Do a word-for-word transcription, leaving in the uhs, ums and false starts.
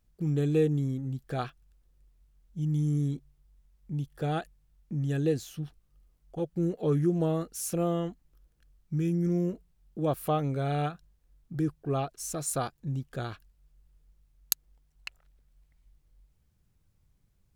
kundele ni nika ini nika ni ale su kokun oyuma sram menyu wafa nga be kula sasa nika.